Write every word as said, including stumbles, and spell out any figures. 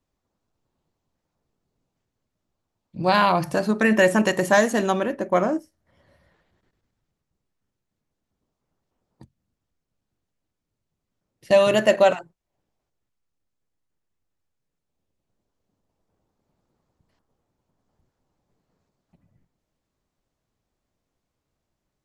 Wow, está súper interesante. ¿Te sabes el nombre? ¿Te acuerdas? Seguro te acuerdas.